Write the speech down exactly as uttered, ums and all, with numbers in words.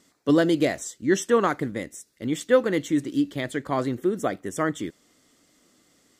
But let me guess, you're still not convinced, and you're still going to choose to eat cancer-causing foods like this, aren't you?